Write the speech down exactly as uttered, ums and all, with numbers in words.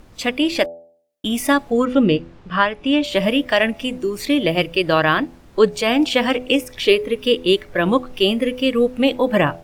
छठी शताब्दी ईसा पूर्व में भारतीय शहरीकरण की दूसरी लहर के दौरान उज्जैन शहर इस क्षेत्र के एक प्रमुख केंद्र के रूप में उभरा।